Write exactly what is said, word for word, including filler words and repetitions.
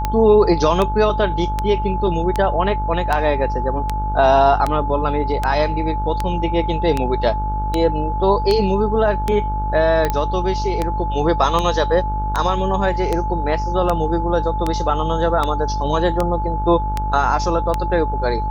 তো এই জনপ্রিয়তার দিক দিয়ে কিন্তু মুভিটা অনেক অনেক আগায় গেছে। যেমন আহ আমরা বললাম এই যে আইএমডিবির প্রথম দিকে কিন্তু এই মুভিটা, তো এই মুভিগুলো আর কি আহ, যত বেশি এরকম মুভি বানানো যাবে, আমার মনে হয় যে এরকম মেসেজ ওয়ালা মুভিগুলো যত বেশি বানানো যাবে আমাদের সমাজের জন্য কিন্তু আহ, আসলে ততটাই উপকারী।